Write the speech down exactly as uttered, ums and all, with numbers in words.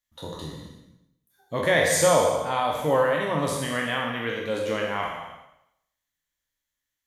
talk to me. Okay, so uh, for anyone listening right now, anybody that does join out,